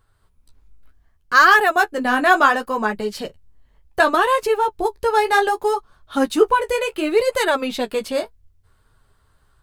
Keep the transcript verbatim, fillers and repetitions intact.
આ રમત નાના બાળકો માટે છે. તમારા જેવા પુખ્ત વયના લોકો હજુ પણ તેને કેવી રીતે રમી શકે છે?